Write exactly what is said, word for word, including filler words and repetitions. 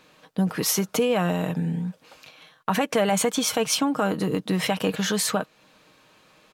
Donc c'était... Euh, en fait, la satisfaction de, de faire quelque chose soit